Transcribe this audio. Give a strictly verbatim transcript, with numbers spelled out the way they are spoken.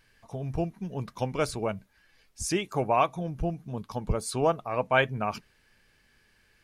Vakuumpumpen und Kompressoren. Seco-Vakuumpumpen und Kompressoren arbeiten nach